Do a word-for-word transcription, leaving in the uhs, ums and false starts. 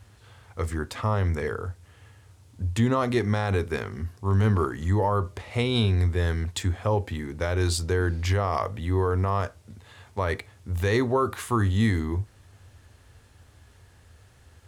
of your time there. Do not get mad at them. Remember, you are paying them to help you. That is their job. You are not, like, they work for you.